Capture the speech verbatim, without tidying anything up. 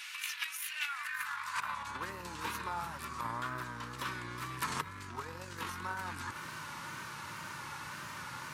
Where is my mind? Where is my mind?